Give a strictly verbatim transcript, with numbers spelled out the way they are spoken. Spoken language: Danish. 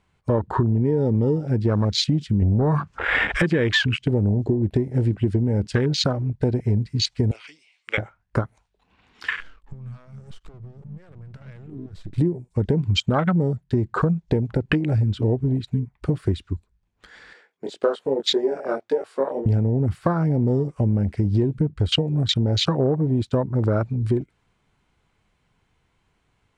og kulminerede med, at jeg måtte sige til min mor, at jeg ikke synes, det var nogen god idé, at vi blev ved med at tale sammen, da det endte i skænderi hver gang. Hun har skubbet mere eller mindre alle ud af sit liv, og dem hun snakker med, det er kun dem, der deler hendes overbevisning på Facebook. Mit spørgsmål til jer er derfor, om I har nogle erfaringer med, om man kan hjælpe personer, som er så overbevist om, at verden vil